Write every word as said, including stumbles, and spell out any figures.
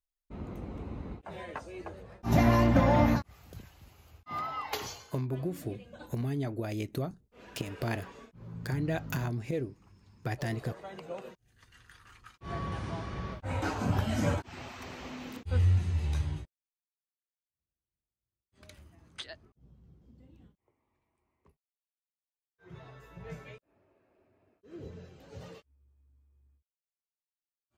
Ombugufu omwanya gwayetwa Kempara kandi aha muheru batandika